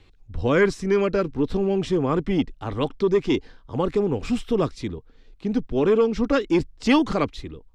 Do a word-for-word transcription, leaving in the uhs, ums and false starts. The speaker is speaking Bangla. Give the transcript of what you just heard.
ভয়ের সিনেমাটার প্রথম অংশে মারপিট আর রক্ত দেখে আমার কেমন অসুস্থ লাগছিল, কিন্তু পরের অংশটা এর চেয়েও খারাপ ছিল।